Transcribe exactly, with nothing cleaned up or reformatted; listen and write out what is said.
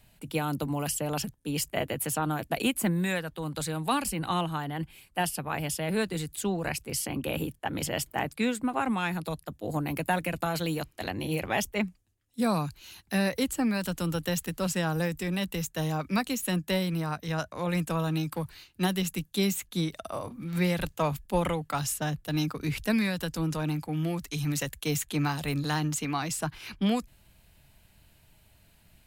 Marttikin antoi mulle sellaiset pisteet, että se sanoi, että itse myötätuntosi on varsin alhainen tässä vaiheessa ja hyötyisit suuresti sen kehittämisestä. Että kyllä mä varmaan ihan totta puhun, enkä tällä kertaa liioittele niin hirveästi. Joo, itsemyötätuntotesti tosiaan löytyy netistä ja mäkin sen tein ja, ja olin tuolla niin kuin nätisti keskivertoporukassa, että niin kuin yhtä myötätuntoinen kuin muut ihmiset keskimäärin länsimaissa, mutta